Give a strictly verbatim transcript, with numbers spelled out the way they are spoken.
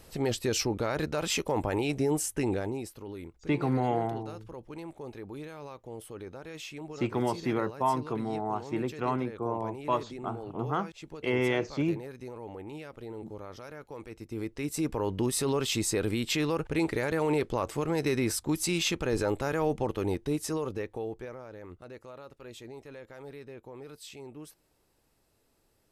meșteșugari, dar și companii din stânga Nistrului. Prin evenimentul dat propunem contribuirea la consolidarea și îmbunătățirea relațiilor economice dintre companiile din Moldova și potențial parteneri din România prin încurajarea competitivității produselor și serviciilor, prin crearea unei platforme de discuții și prezentarea oportunităților de cooperare, a declarat președintele Camerei de Comerț și Industrie.